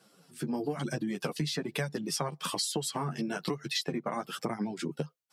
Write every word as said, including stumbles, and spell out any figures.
في موضوع الأدوية، ترى في الشركات اللي صار تخصصها إنها تروح وتشتري براءات اختراع موجودة،